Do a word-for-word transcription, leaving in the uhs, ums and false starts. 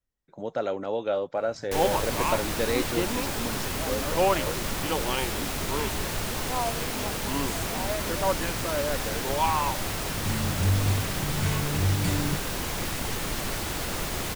como tal a un abogado para hacer oh respetar mis derechos. Cody, you don't mind. Look how dense I am, dude. Wow.